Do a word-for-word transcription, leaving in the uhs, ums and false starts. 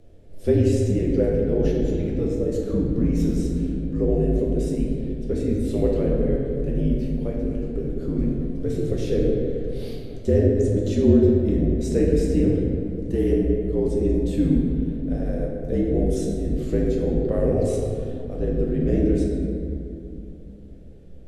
Face the Atlantic Ocean, so you get those nice cool breezes blown in from the sea, especially in the summertime where they need quite a little bit of cooling, especially for shelling. Then it's matured in stainless steel, then goes into uh, eight months in French oak barrels, and then the remainders